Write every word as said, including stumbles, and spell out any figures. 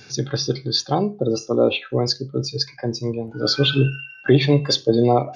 Эти представители стран, предоставляющих воинский и полицейский контингент, заслушали брифинг господина